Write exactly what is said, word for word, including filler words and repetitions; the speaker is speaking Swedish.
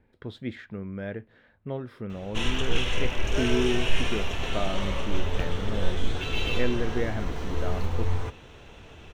på swishnummer noll sju noll trettio tjugoåtta nittiofem noll eller via hemsidan